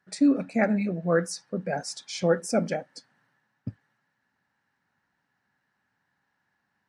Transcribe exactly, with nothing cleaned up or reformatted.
two Academy Awards for Best Short Subject.